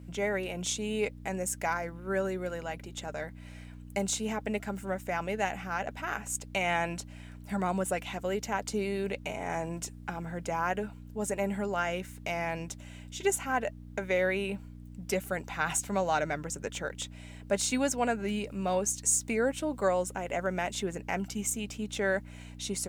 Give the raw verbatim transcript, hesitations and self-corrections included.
Jerry, and she and this guy really, really liked each other. And she happened to come from a family that had a past, and her mom was like heavily tattooed, and um, her dad wasn't in her life, and she just had a very different past from a lot of members of the church. But she was one of the most spiritual girls I'd ever met. She was an M T C teacher. She